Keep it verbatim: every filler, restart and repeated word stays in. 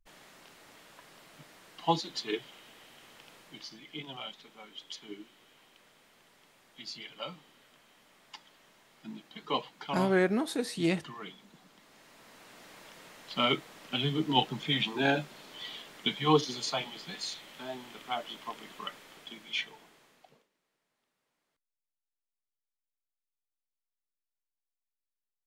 Positive, which is the innermost of those two, is yellow, and the pick-off colour A ver, no sé si is es... green. So, a little bit more confusion there, but if yours is the same as this, then the parameters are probably correct, but do be sure.